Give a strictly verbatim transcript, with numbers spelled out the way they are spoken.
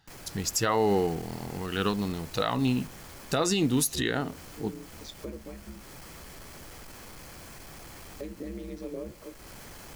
сме изцяло въглеродно неутрални. Тази индустрия от